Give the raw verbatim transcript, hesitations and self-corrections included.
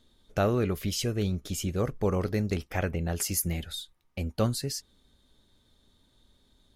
dotado del oficio de inquisidor por orden del cardenal Cisneros, entonces